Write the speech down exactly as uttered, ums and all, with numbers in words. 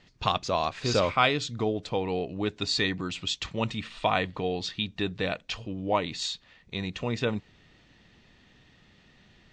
pops off. His so. highest goal total with the Sabres was twenty-five goals. He did that twice in the twenty seventeen